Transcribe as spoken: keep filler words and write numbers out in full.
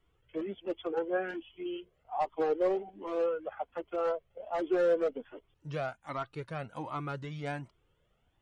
پێویست بە چەندهەنگایشی عەقلانە و لە حەقیقەتە ئاژایە نەدەکات. جا عێراقیەکان ئەو ئامادەییان